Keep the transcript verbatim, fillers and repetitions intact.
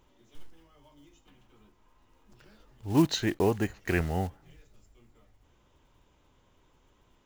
лучший отдых в крыму.